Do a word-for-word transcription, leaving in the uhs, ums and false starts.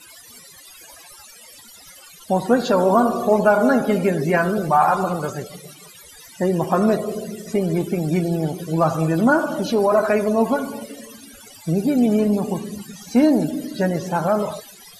Осылайша оған қолдарынан келген зиянның барлығын жасайды. Ей Мұхаммед, сен ертең еліңнен қуыласың деді ма? Кеше Уарақа ибн Науфал, неге мен елімнен қуылдым? Сен және саған